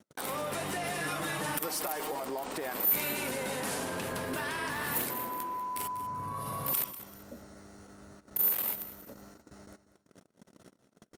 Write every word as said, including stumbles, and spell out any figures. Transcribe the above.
The statewide lockdown.